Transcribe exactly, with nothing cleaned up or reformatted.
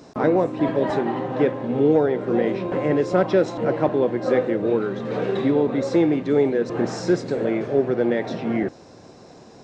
I want people to get more information, and it's not just a couple of executive orders. You will be seeing me doing this consistently over the next year.